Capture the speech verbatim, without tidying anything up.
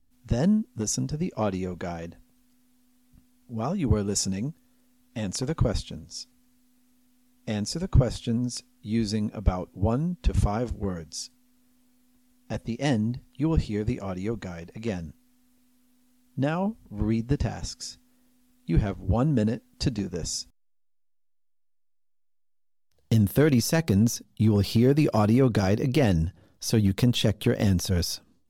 Then listen to the audio guide. While you are listening, answer the questions. Answer the questions using about one to five words. At the end, you will hear the audio guide again. Now read the tasks. You have one minute to do this. In thirty seconds, you will hear the audio guide again so you can check your answers.